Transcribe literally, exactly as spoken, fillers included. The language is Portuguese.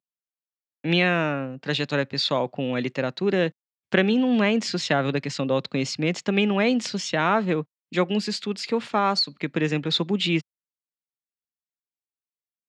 Minha trajetória pessoal com a literatura, pra mim não é indissociável da questão do autoconhecimento e também não é indissociável de alguns estudos que eu faço, porque, por exemplo, eu sou budista.